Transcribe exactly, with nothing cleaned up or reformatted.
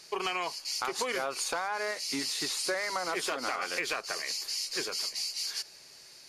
tornano a e poi... scalzare il sistema nazionale. Esattamente, esattamente, esattamente.